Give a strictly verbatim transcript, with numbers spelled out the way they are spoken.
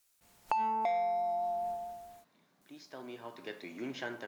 Please tell me how to get to Yun Shan Temple.